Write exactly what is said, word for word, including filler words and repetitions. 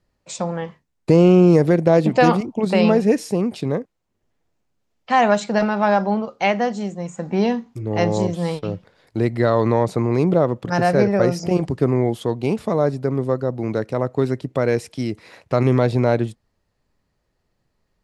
action, né? Tem, é verdade. Teve Então, inclusive mais tem. recente, né? Cara, eu acho que Dama e Vagabundo é da Disney, sabia? É Nossa, Disney. legal. Nossa, eu não lembrava, porque, sério, faz Maravilhoso. tempo que eu não ouço alguém falar de Dama e Vagabundo. É aquela coisa que parece que tá no imaginário